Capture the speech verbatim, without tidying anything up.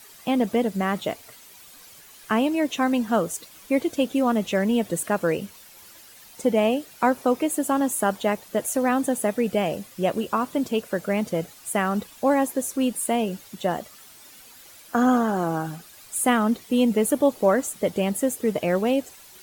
and a bit of magic. I am your charming host, here to take you on a journey of discovery. Today, our focus is on a subject that surrounds us every day, yet we often take for granted: sound, or as the Swedes say, ljud. Ah, sound, the invisible force that dances through the airwaves.